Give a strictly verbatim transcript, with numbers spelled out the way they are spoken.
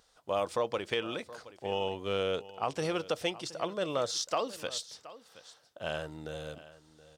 var frábær í feluleik og uh, aldrei hefur þetta fengist almennilega staðfest en uh,